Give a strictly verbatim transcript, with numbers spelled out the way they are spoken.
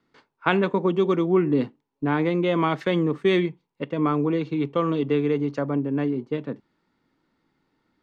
hande koko jogori wulde nange nge ma feeñ no feewi ete ma nguleyki tolno e degré ji caɓanɗe nayi e jeetati